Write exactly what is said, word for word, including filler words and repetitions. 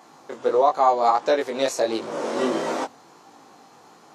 بالواقع واعترف ان هي سليمه.